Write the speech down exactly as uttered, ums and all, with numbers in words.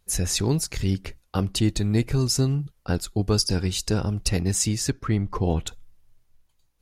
Sessionskrieg amtierte Nicholson als oberster Richter am Tennessee Supreme Court.